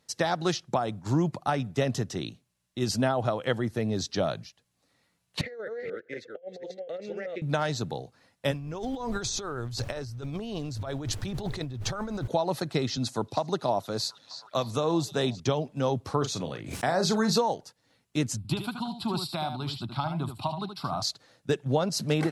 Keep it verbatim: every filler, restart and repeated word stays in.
established by group identity is now how everything is judged. Character is almost unrecognizable and no longer serves as the means by which people can determine the qualifications for public office of those they don't know personally. As a result, it's difficult to establish the kind of public trust that once made it